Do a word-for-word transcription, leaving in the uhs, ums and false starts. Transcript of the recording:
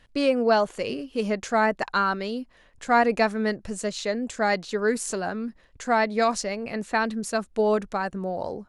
Being wealthy, he had tried the army, tried a government position, tried Jerusalem, tried yachting, and found himself bored by them all.